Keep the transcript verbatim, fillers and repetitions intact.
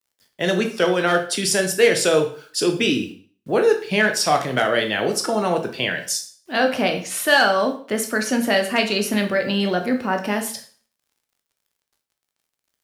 And then we throw in our two cents there. So, so B, what are the parents talking about right now? What's going on with the parents? Okay, so this person says, hi, Jason and Brittany, love your podcast.